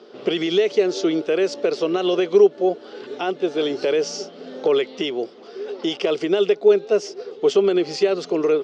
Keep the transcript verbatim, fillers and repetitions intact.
privilegian su interés personal o de grupo antes del interés colectivo y que al final de cuentas pues son beneficiados con